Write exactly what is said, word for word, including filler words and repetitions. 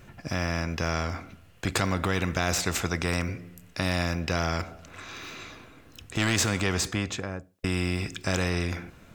and uh, become a great ambassador for the game. And uh, he recently gave a speech at the at a